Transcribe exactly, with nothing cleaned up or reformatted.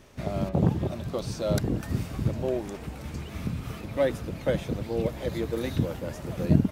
Um, and of course, uh, the more, the, the greater the pressure, the more heavier the link work has to be.